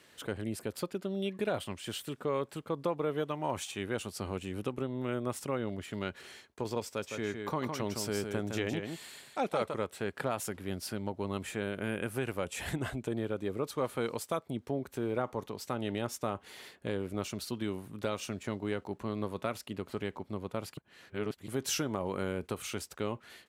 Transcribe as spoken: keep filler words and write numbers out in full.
Chylińska, co ty do mnie grasz? No przecież tylko, tylko dobre wiadomości. Wiesz, o co chodzi. W dobrym nastroju musimy pozostać, kończąc, kończąc ten, ten dzień. dzień. Ale to A akurat to... klasyk, więc mogło nam się wyrwać na antenie Radia Wrocław. Ostatni punkt, raport o stanie miasta. W naszym studiu w dalszym ciągu Jakub Nowotarski, doktor Jakub Nowotarski wytrzymał to wszystko.